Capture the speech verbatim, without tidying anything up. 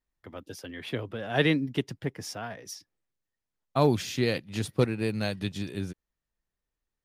about this on your show, but I didn't get to pick a size. Oh shit! You just put it in that. Did you? Is